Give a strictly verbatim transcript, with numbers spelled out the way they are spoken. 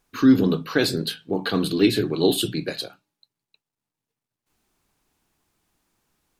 improve on the present, what comes later will also be better.